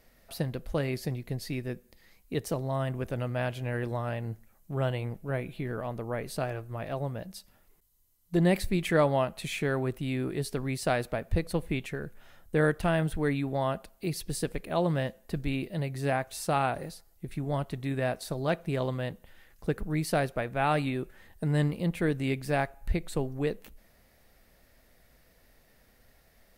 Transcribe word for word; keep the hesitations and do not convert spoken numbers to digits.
into place, and you can see that it's aligned with an imaginary line running right here on the right side of my elements. The next feature I want to share with you is the resize by pixel feature. There are times where you want a specific element to be an exact size. If you want to do that, select the element, click resize by value, and then enter the exact pixel width.